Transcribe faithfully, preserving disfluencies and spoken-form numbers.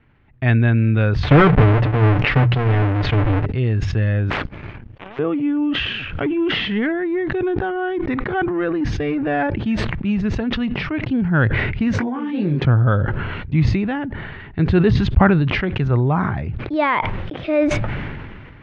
And then the servant, or Truculent servant is, says, Will you, sh- are you sure you're gonna die? Did God really say that? He's he's essentially tricking her. He's lying to her. Do you see that? And so this is part of the trick, is a lie. Yeah, because